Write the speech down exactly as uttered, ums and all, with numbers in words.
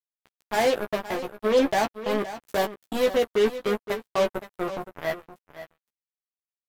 Teil oder Funktion davon, dass Tiere durch den Kakao gezogen werden.